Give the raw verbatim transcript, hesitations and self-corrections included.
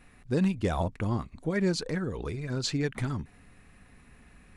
Then he galloped on, quite as airily as he had come.